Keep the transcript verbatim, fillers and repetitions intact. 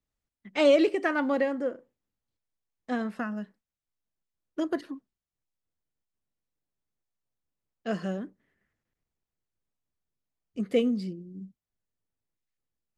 É ele que tá namorando. Ah, fala. Não, pode falar. Aham, entendi.